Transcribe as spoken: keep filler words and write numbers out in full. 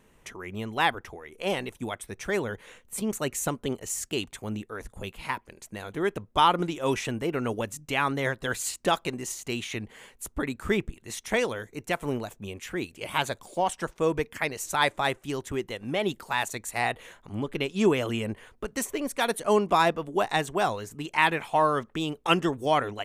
subterranean laboratory, and if you watch the trailer, it seems like something escaped when the earthquake happened. Now, they're at the bottom of the ocean. They don't know what's down there. They're stuck in this station. It's pretty creepy. This trailer, it definitely left me intrigued. It has a claustrophobic kind of sci-fi feel to it that many classics had. I'm looking at you, Alien. But this thing's got its own vibe of what, as well as the added horror of being underwater like